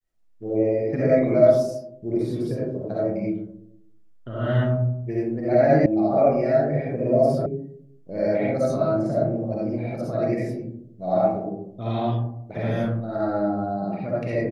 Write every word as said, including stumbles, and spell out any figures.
وتراك كولابس ولوس يور سيلف والحاجات دي. تمام. من من الاغاني العربي يعني بحب اللي هو اصلا، آه، بحب اسمع مثلا مغنيين، بحب اسمع ليجاسي لو عارفه. اه بحب تمام. اسمع احمد كامل.